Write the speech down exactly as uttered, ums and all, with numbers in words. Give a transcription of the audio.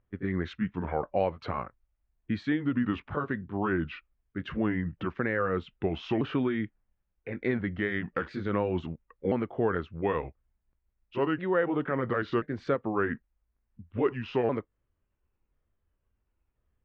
They they speak from the heart all the time. He seemed to be this perfect bridge between different eras, both socially and in the game, X's and O's on the court as well. So I think you were able to kind of dissect and separate what you saw on the